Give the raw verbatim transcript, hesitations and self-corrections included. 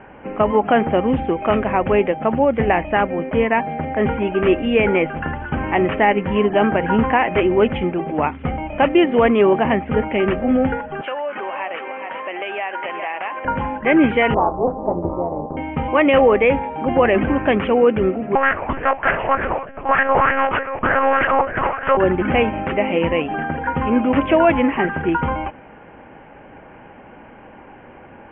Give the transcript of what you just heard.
kabo kan saruso kan ga hagwai da kabo da lasabo tera kan sigine E N S an sargir gambar hinka da iwaicin duguwa kabi zuwa ne waga hansu ga kai gumu cewo do hare balle yar gandara da Niger labo kan Niger wane wo dai gubore fulkan cewo dingugu wanda kai da hairai in dugu cewojin hanse